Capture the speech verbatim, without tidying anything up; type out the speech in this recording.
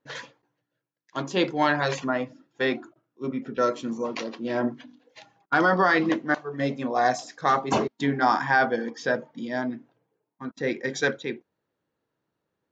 On tape one has my fake Ubi Productions logo at the end. I remember I remember making the last copies. They do not have it except the end on tape, except tape.